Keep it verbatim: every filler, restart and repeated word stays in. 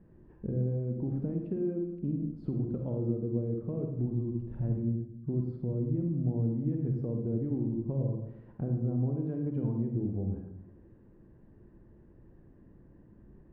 گفتن که این سقوط آزاد وایکارد بزرگترین رسوایی مالی حسابداری اروپا از زمان جنگ جهانی دومه.